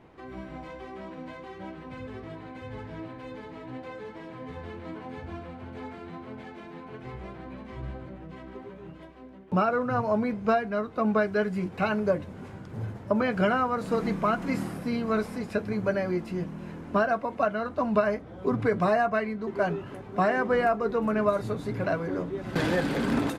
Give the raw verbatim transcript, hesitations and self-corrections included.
મારું નામ અમિતભાઈ નરોત્તમભાઈ દરજી, થાનગઢ. અમે ઘણા વર્ષોથી પાંત્રીસથી વર્ષથી છત્રી બનાવીએ છીએ. મારા પપ્પા નરોત્તમભાઈ ઉર્ફે ભાયાભાઈની દુકાન. ભાયાભાઈ આ બધો મને વારસો શીખડાવેલો.